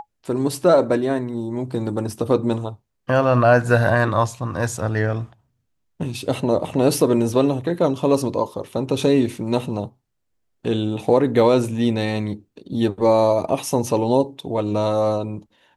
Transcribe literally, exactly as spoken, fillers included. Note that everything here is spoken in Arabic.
في المستقبل يعني ممكن نبقى نستفاد منها. يلا انا قاعد زهقان اصلا، اسأل يلا. ماشي، احنا احنا لسه بالنسبة لنا كده كده هنخلص متأخر، فانت شايف ان احنا الحوار الجواز لينا يعني يبقى احسن صالونات، ولا